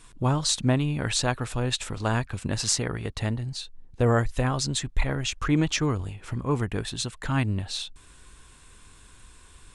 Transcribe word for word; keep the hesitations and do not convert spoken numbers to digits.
Whilst many are sacrificed for lack of necessary attendance, there are thousands who perish prematurely from overdoses of kindness.